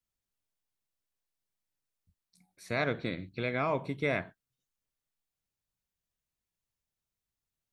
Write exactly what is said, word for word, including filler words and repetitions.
Sério? Que, que legal. O que que é?